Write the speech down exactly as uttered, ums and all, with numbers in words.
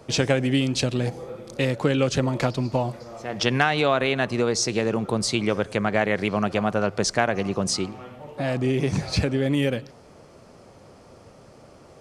Cercare di vincerle e quello ci è mancato un po'. Se a gennaio Arena ti dovesse chiedere un consiglio perché magari arriva una chiamata dal Pescara, che gli consigli? Eh, di, cioè di venire.